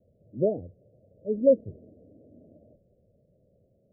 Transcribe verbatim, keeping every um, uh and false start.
That is listen.